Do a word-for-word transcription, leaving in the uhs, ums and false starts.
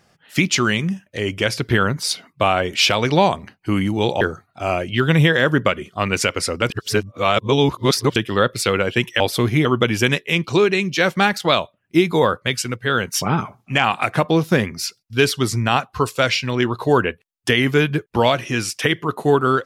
featuring a guest appearance by Shelley Long, who you will hear. Uh, you're going to hear everybody on this episode. That's uh, this particular episode. I think also here everybody's in it, including Jeff Maxwell. Igor makes an appearance. Wow. Now, a couple of things. This was not professionally recorded. David brought his tape recorder